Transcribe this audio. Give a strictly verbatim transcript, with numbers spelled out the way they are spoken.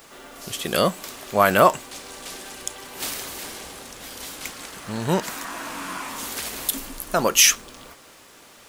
Just, you know, why not? Mm-hmm. How much?